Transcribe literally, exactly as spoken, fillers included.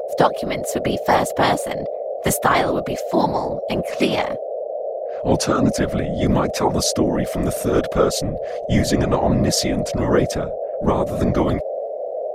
The documents would be first person. The style would be formal and clear. Alternatively, you might tell the story from the third person using an omniscient narrator rather than going